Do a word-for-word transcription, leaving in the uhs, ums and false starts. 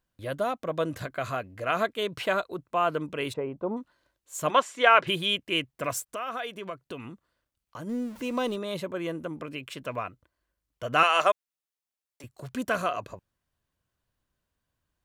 यदा प्रबन्धकः ग्राहकेभ्यः उत्पादं प्रेषयितुं समस्याभिः ते त्रस्ताः इति वक्तुम् अन्तिमनिमेषपर्यन्तं प्रतीक्षितवान् तदा अहम् अतिकुपितः अभवम्।